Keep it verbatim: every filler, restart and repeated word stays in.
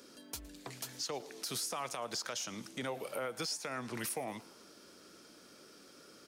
So, to start our discussion, you know, uh, this term reform